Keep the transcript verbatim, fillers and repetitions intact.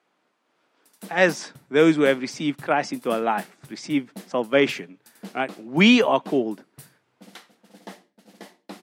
as those who have received Christ into our life, receive salvation, right? We are called